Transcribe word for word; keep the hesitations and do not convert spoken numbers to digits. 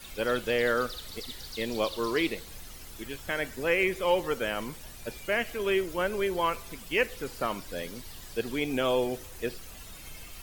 that are there in what we're reading. We just kind of glaze over them, especially when we want to get to something that we know is